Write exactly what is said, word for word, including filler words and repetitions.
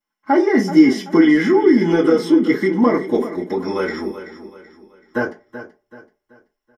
А я здесь полежу и на досуге хоть морковку поглажу. Так, так, так, так.